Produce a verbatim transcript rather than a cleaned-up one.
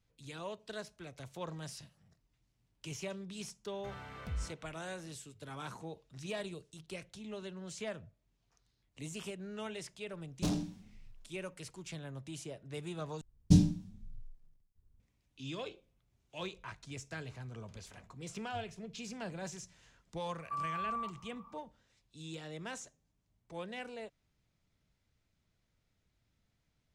y a otras plataformas que se han visto separadas de su trabajo diario y que aquí lo denunciaron. Les dije, no les quiero mentir, quiero que escuchen la noticia de viva voz. Y hoy, hoy aquí está Alejandro López Franco. Mi estimado Alex, muchísimas gracias por regalarme el tiempo y además ponerle